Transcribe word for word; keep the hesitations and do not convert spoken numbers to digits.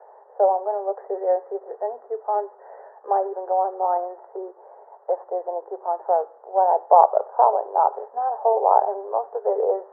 So I'm going to look through there and see if there's any coupons. I might even go online and see if there's any coupons for what I bought, but probably not. There's not a whole lot. I mean, most of it is